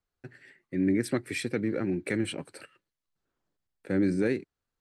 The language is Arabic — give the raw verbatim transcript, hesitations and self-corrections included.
ان جسمك في الشتاء بيبقى منكمش اكتر. فاهم ازاي؟